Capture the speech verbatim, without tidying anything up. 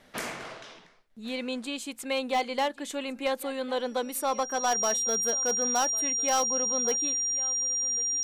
yirminci İşitme Engelliler Kış Olimpiyat Oyunları'nda müsabakalar başladı. Kadınlar Türkiye A grubundaki